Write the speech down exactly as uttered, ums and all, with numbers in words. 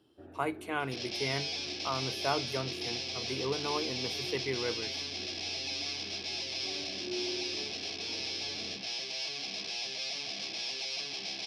Pike County began on the south junction of the Illinois and Mississippi rivers.